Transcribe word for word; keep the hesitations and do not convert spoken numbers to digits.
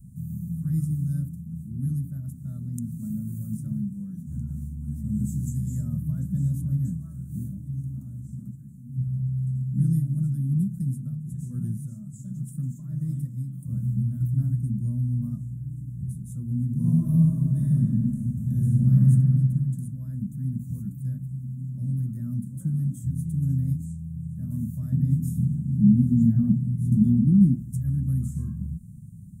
Crazy lift, really fast paddling is my number one selling board. So this is the uh, five pin S Swinger. Really, one of the unique things about this board is uh, it's from five eight to eight foot. We mathematically blow them up. So, so when we blow them up, it's wide, twenty-two inches wide and three and a quarter thick, all the way down to two inches, two and an eighth, down to five eighths, and really narrow. So they really, it's everybody's short board.